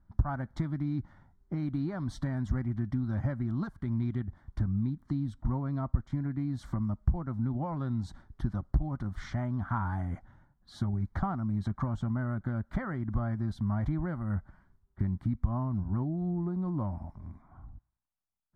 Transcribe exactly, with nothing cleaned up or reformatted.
Productivity A D M stands ready to do the heavy lifting needed to meet these growing opportunities from the port of New Orleans to the port of Shanghai. So economies across America, carried by this mighty river, can keep on rolling along.